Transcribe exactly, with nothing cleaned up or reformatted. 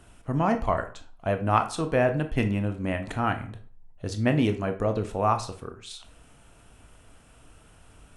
For my part, I have not so bad an opinion of mankind as many of my brother philosophers.